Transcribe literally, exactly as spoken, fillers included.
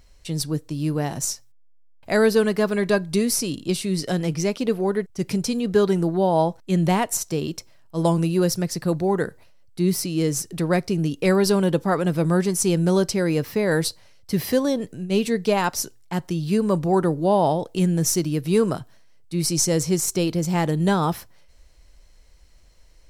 with the U S Arizona Governor Doug Ducey issues an executive order to continue building the wall in that state along the U S Mexico border. Ducey is directing the Arizona Department of Emergency and Military Affairs to fill in major gaps at the Yuma border wall in the city of Yuma. Ducey says his state has had enough.